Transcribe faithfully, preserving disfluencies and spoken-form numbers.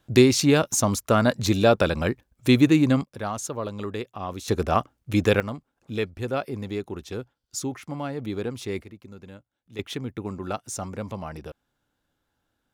ദേശീയ, സംസ്ഥാന, ജില്ലാ തലങ്ങൾ വിവിധയിനം രാസവളങ്ങളുടെ ആവശ്യകത, വിതരണം, ലഭ്യത എന്നിവയെക്കുറിച്ച് സൂക്ഷ്മമായ വിവരം ശേഖരിക്കുന്നതിന് ലക്ഷ്യമിട്ടുകൊണ്ടുള്ള സംരംഭമാണിത്.